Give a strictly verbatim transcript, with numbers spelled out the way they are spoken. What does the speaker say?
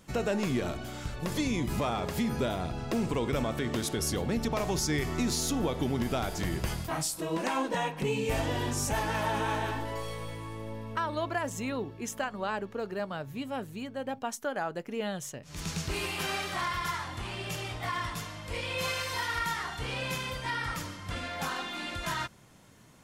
Cidadania. Viva a Vida! Um programa feito especialmente para você e sua comunidade. Pastoral da Criança. Alô Brasil! Está no ar o programa Viva a Vida da Pastoral da Criança. Viva a vida! Viva a vida! Viva a vida!